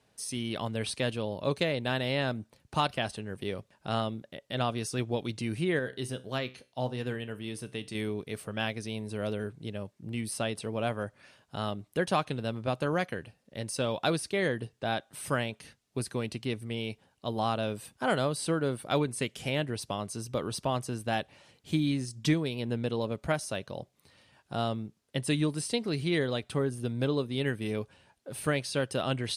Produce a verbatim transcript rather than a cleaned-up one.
see on their schedule, okay, nine a.m. podcast interview. Um, and obviously what we do here isn't like all the other interviews that they do if for magazines or other, you know, news sites or whatever. Um, they're talking to them about their record. And so I was scared that Frank was going to give me a lot of, I don't know, sort of, I wouldn't say canned responses, but responses that he's doing in the middle of a press cycle. Um, and so you'll distinctly hear, like towards the middle of the interview, Frank start to under,